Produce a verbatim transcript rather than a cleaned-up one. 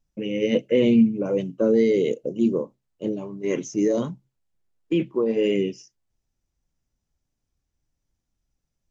Trabajé en la venta de, digo, en la universidad y pues